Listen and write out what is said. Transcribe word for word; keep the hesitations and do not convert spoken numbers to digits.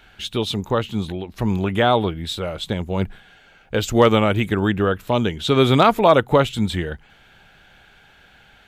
Still some questions from legality uh, standpoint as to whether or not he could redirect funding. So there's an awful lot of questions here.